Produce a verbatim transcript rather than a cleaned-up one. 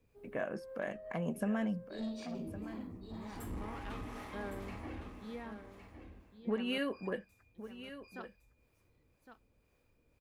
it goes, but I need some money. But I need some money. Uh, yeah. What do you? What? What do you? So,